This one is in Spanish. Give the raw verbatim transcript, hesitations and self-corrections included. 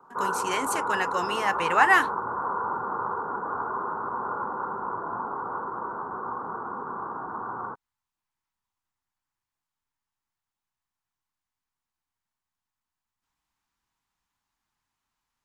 coincidencia con la comida peruana?